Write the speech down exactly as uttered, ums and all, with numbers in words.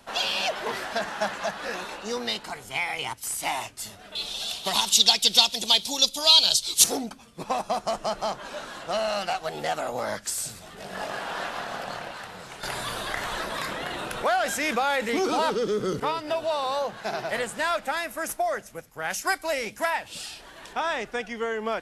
You make her very upset. Perhaps you'd like to drop into my pool of piranhas. Oh, that one never works. Well, I see by the clock on the wall, it is now time for sports with Crash Ripley. Crash. Hi, thank you very much.